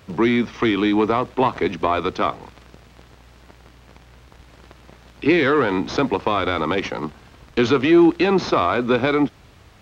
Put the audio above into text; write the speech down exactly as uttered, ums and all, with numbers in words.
Breathe freely without blockage by the tongue. Here, in simplified animation, is a view inside the head and